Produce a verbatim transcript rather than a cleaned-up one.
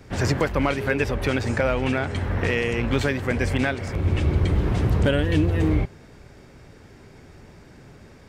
O sea, sí puedes tomar diferentes opciones en cada una, eh, incluso hay diferentes finales. Pero en... en...